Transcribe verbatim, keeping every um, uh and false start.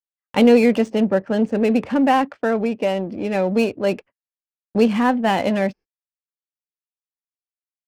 I know you're just in Brooklyn, so maybe come back for a weekend, you know, we like, we have that in our